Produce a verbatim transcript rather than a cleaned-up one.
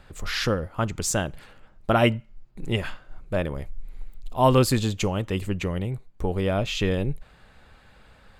for sure, one hundred percent. But I, yeah, but anyway, all those who just joined, thank you for joining. Poria, Shin,